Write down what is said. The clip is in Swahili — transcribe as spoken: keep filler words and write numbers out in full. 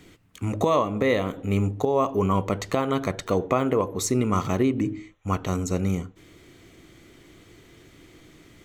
Mkoa wa Mbeya ni mkoa unaopatikana katika upande wa kusini magharibi mwa Tanzania.